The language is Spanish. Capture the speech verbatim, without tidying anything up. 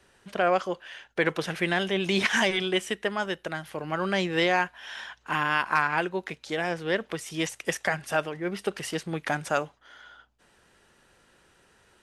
trabajo, pero pues al final del día el ese tema de transformar una idea a, a algo que quieras ver, pues sí es, es cansado. Yo he visto que sí es muy cansado.